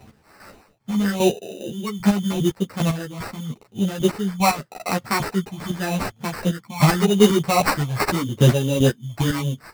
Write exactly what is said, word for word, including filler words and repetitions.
you know, what God made it to come out of us, and, you know, this is what our pastor teaches us, Pastor Nicole. I know the new pastor this too, because I know that during